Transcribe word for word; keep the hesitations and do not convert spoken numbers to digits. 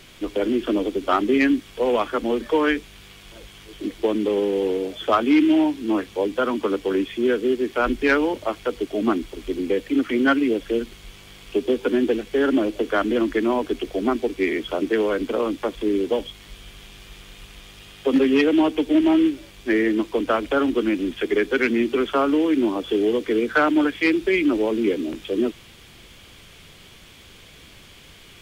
Los permisos nosotros también, todos bajamos del C O E, y cuando salimos nos escoltaron con la policía desde Santiago hasta Tucumán, porque el destino final iba a ser supuestamente las termas, después cambiaron que no, que Tucumán, porque Santiago ha entrado en fase dos. Cuando llegamos a Tucumán, eh, nos contactaron con el secretario del ministro de Salud y nos aseguró que dejábamos a la gente y nos volvíamos. El señor